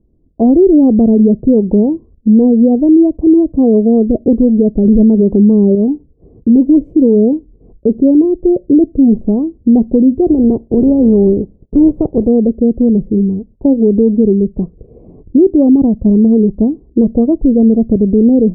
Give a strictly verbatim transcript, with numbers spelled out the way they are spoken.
O rĩrĩa yambararia kĩongo na ĩgĩathania kanua kayo gothe ũndũ ũngĩatarire magego mayo nĩguo cirũe, ĩkĩona atĩ nĩ tuba, na kũringana na ũrĩa yũĩ, tuba ũthondeketwo na cuma, koguo ndũngĩrũmĩka. Nĩ ũndũ wa marakara ma nyoka na kwaga kũiganĩra tondũ ndĩnerĩ